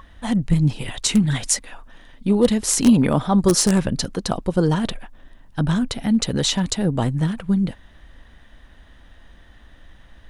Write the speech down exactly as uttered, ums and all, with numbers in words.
Had been here two nights ago, you would have seen your humble servant at the top of a ladder, about to enter the chateau by that window.